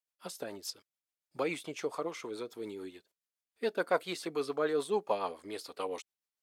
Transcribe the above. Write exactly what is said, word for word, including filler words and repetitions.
Останется. Боюсь, ничего хорошего из этого не выйдет. Это как если бы заболел зуб, а вместо того,